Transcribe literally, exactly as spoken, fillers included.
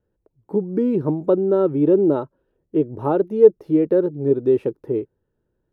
गुब्बी हम्पन्ना वीरन्ना एक भारतीय थिएटर निर्देशक थे।